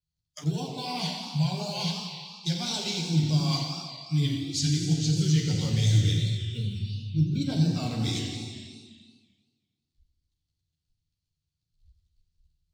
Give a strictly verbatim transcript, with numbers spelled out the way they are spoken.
ruokaa, valoa ja vähän liikuntaa, niin se, niin se fysiikka toimii hyvin. Mm. Mutta mitä ne tarvii?